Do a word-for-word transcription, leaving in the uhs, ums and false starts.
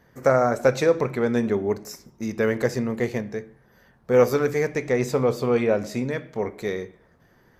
Está, está chido porque venden yogurts y también casi nunca hay gente. Pero solo fíjate que ahí solo suelo ir al cine porque